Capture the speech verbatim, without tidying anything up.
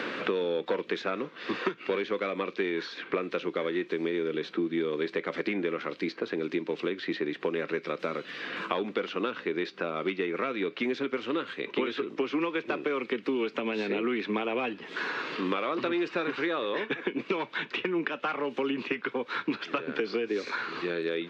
cortesano. Por eso cada martes planta su caballete en medio del estudio de este cafetín de los artistas en el Tiempo Flex y se dispone a retratar a un personaje de esta Villa y Radio. ¿Quién es el personaje? Pues, es el... pues uno que está peor que tú esta mañana, ¿sí? Luis, Maravall. ¿Maravall también está resfriado? No, tiene un catarro político bastante ya, serio. Ya, ya.